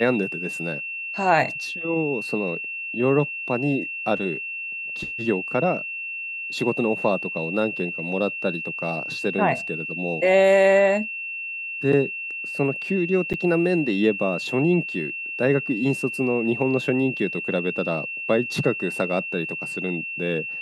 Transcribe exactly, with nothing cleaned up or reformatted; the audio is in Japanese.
悩んでてですね、はい。一応、そのヨーロッパにある企業から仕事のオファーとかを何件かもらったりとかしてるんはい。ですけれども、えで、その給料的な面で言えば、初任給、大学院卒の日本の初任給と比べたら倍近く差があったりとかするんで、